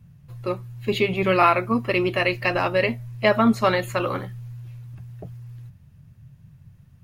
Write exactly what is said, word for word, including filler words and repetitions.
Fece il giro largo per evitare il cadavere e avanzò nel salone.